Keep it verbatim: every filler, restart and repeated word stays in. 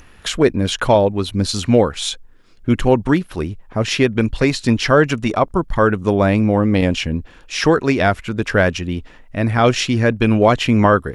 next witness called was Missus Morse, who told briefly how she had been placed in charge of the upper part of the Langmore mansion shortly after the tragedy and how she had been watching Margaret